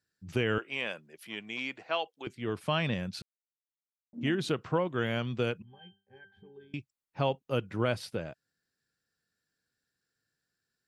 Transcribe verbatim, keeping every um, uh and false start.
they're in. If you need help with your finances, here's a program that might actually help address that.